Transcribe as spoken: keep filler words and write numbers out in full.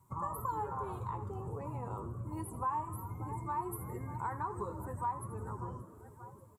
That's so cute. I can't with him. His vice, his vice is our notebooks. His vice is a notebook.